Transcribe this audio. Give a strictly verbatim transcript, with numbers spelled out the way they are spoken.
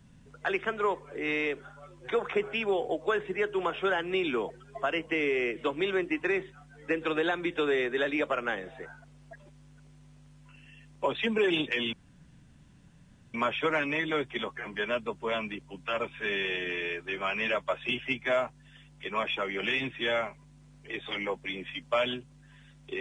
Alejandro, eh, ¿qué objetivo o cuál sería tu mayor anhelo para este dos mil veintitrés dentro del ámbito de, de la Liga Paranaense? Pues siempre el, el mayor anhelo es que los campeonatos puedan disputarse de manera pacífica, que no haya violencia, eso es lo principal.